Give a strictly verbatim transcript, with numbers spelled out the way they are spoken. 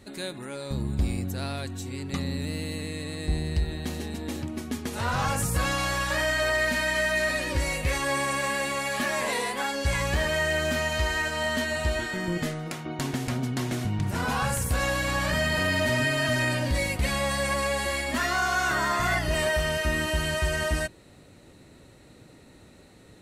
ከብረው ጌታችን